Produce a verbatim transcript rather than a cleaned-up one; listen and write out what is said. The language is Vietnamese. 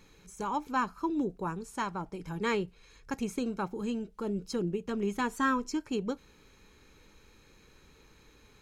rõ và không mù quáng sa vào tệ thói này. Các thí sinh và phụ huynh cần chuẩn bị tâm lý ra sao trước khi bước